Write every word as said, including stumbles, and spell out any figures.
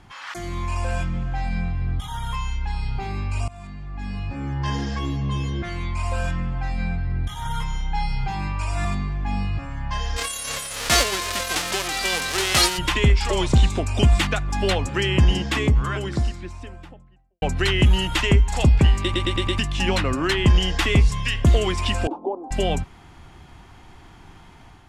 Always keep a good stack for a rainy day. Always keep a sim copy for a rainy day. Copy, sticky on a rainy day. Always keep a gun for